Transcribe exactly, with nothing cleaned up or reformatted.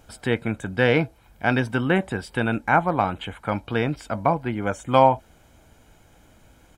was taken today and is the latest in an avalanche of complaints about the U S law